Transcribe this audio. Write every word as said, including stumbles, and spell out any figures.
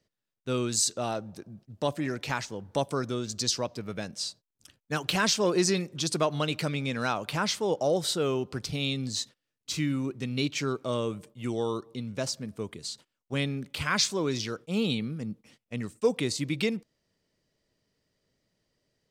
those, uh, buffer your cash flow, buffer those disruptive events. Now, cash flow isn't just about money coming in or out. Cash flow also pertains to the nature of your investment focus. When cash flow is your aim and, and your focus, you begin